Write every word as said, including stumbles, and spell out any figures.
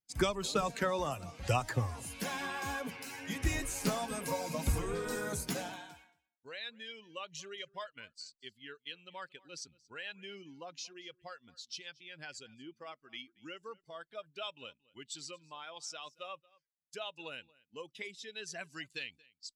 Discover South Carolina dot com. You did something for the first time. Brand new luxury apartments. If you're in the market, listen. Brand new luxury apartments. Champion has a new property, River Park of Dublin, which is a mile south of Dublin. Location is everything.